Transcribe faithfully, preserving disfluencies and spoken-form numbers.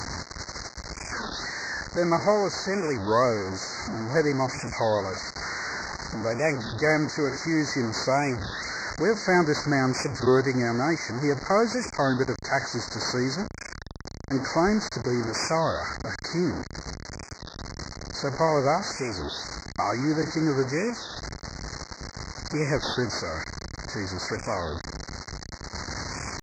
Then the whole assembly rose and led him off to Pilate. And they then began to accuse him, saying, "We have found this man subverting our nation. He opposes payment of taxes to Caesar and claims to be Messiah, a king." So Pilate asked Jesus, "Are you the king of the Jews?" "You have said so," Jesus replied.